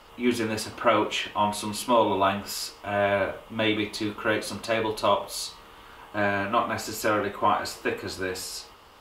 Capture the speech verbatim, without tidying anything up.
using this approach on some smaller lengths, uh, maybe to create some tabletops, uh, not necessarily quite as thick as this.